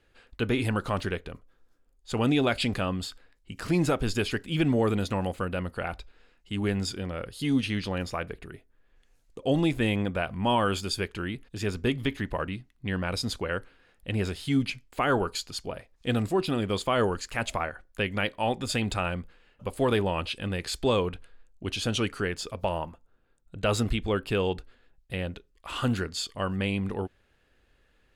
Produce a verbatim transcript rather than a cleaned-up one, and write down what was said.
debate him or contradict him. So when the election comes, he cleans up his district even more than is normal for a Democrat. He wins in a huge, huge landslide victory. The only thing that mars this victory is he has a big victory party near Madison Square, and he has a huge fireworks display. And unfortunately, those fireworks catch fire. They ignite all at the same time before they launch, and they explode, which essentially creates a bomb. A dozen people are killed, and hundreds are maimed or